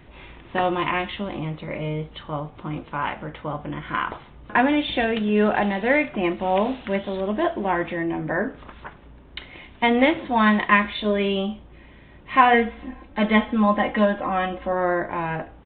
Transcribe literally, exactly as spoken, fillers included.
So my actual answer is twelve point five or twelve and a half. I'm going to show you another example with a little bit larger number. And this one actually has a decimal that goes on for uh,